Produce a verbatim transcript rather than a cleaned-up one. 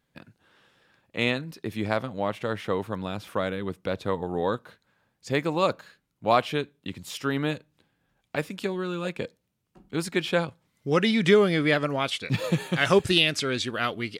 And if you haven't watched our show from last Friday with Beto O'Rourke, take a look. Watch it. You can stream it. I think you'll really like it. It was a good show. What are you doing if you haven't watched it? I hope the answer is you're out week